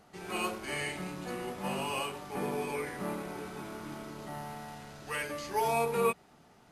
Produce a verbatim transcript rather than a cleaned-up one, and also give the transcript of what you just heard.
Nothing too hard for you when trouble